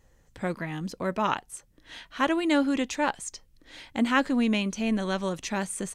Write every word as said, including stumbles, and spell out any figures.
programs, or bots? How do we know who to trust? And how can we maintain the level of trust